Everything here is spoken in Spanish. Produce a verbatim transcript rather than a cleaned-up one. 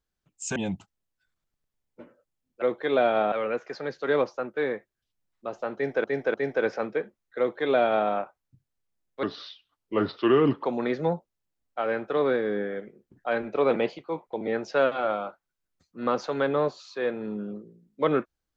seguimiento. Creo que la, la verdad es que es una historia bastante, bastante inter, inter, interesante. Creo que la, pues, la historia del comunismo adentro de, adentro de México comienza más o menos en, bueno, el